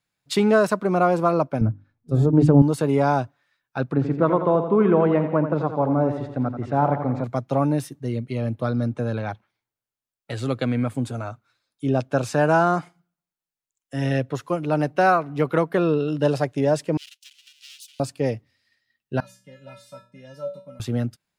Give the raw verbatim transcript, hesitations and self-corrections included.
chinga, esa primera vez vale la pena. Entonces mi segundo sería, al principio hazlo todo tú y luego ya encuentras esa forma de sistematizar, reconocer patrones de, y eventualmente delegar. Eso es lo que a mí me ha funcionado. Y la tercera, eh, pues la neta, yo creo que el, de las actividades que más que las, que las actividades de autoconocimiento.